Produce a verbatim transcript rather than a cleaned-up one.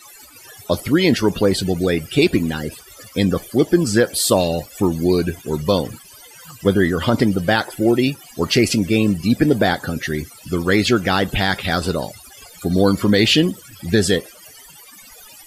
a three inch replaceable blade caping knife, and the Flip and Zip saw for wood or bone. Whether you're hunting the back forty or chasing game deep in the backcountry, the Razor Guide Pack has it all. For more information, visit